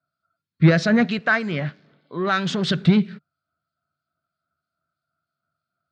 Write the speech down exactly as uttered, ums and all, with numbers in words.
Biasanya kita ini ya langsung sedih,